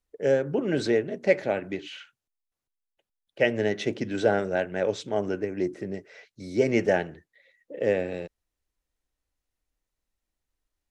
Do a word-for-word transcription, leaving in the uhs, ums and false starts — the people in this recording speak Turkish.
E, bunun üzerine tekrar bir kendine çeki düzen verme, Osmanlı Devleti'ni yeniden e,